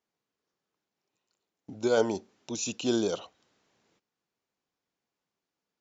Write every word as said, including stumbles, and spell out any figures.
дами пуссикиллер